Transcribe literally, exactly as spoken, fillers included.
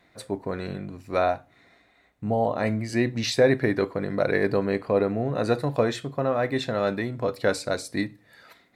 بکنین و ما انگیزه بیشتری پیدا کنیم برای ادامه کارمون، ازتون خواهش میکنم اگه شنونده این پادکست هستید